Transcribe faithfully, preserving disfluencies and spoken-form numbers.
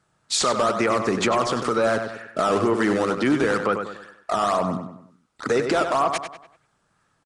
sub out Deontay Johnson for that, uh, whoever you want to do there. But um, they've got options.